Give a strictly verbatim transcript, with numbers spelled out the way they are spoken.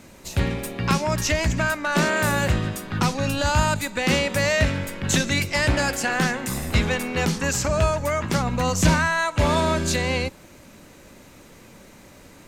I won't change my mind. I will love you, baby, till the end of time. Even if this whole world crumbles, I won't change.